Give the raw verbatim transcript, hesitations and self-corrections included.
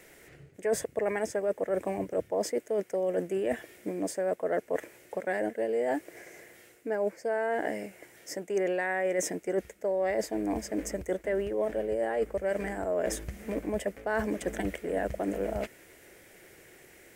Yo por lo menos salgo a correr con un propósito todos los días, no salgo a correr por correr en realidad. Me gusta eh, sentir el aire, sentir todo eso, ¿no? Sentirte vivo en realidad, y correr me ha dado eso. Mucha paz, mucha tranquilidad cuando lo hago.